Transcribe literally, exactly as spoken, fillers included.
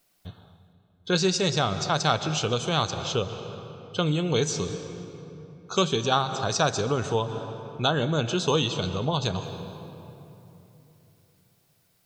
这些现象恰恰支持了炫耀假设，正因为此，科学家才下结论说，男人们之所以选择冒险的